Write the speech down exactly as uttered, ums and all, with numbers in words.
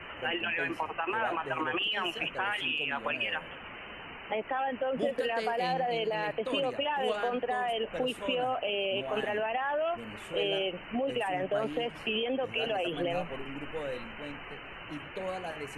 A él no le va a importar nada, matarme a mí, a un fiscal y a cualquiera. Estaba entonces Búscate la palabra en, en de la, la testigo clave contra el juicio eh, contra Alvarado, eh, muy clara, entonces pidiendo que lo aíslen. Por un grupo de delincuentes y toda la